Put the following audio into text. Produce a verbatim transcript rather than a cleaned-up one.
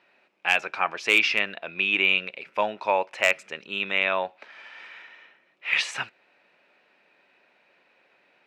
as a conversation, a meeting, a phone call, text, an email. There's some